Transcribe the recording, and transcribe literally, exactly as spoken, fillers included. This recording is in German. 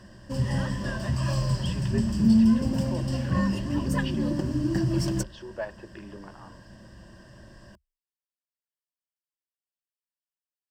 Zu Weiterbildungen an.